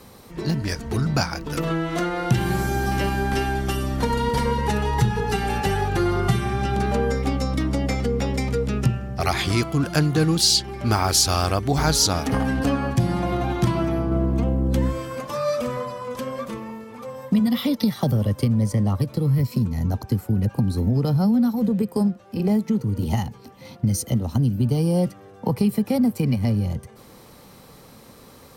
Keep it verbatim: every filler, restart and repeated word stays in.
لم يذبل بعد. رحيق الأندلس مع سارة بوعزارة. من رحيق حضارة ما زال عطرها فينا نقطف لكم زهورها ونعود بكم إلى جذورها، نسأل عن البدايات وكيف كانت النهايات.